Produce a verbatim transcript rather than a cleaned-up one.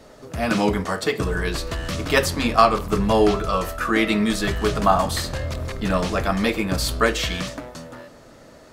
Animoog in particular is, it gets me out of the mode of creating music with the mouse, you know, like I'm making a spreadsheet.